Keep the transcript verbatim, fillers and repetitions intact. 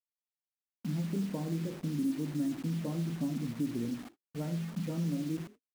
Michael Fowler from Billboard magazine called the song "exuberant", like John Mellencamp.